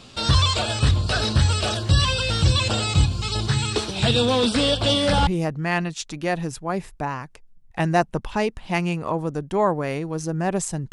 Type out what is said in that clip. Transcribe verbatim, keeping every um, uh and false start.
He had managed to get his wife back, and that the pipe hanging over the doorway was a medicine